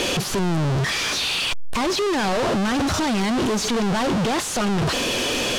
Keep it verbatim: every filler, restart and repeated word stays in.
As you know, my plan is to invite guests on the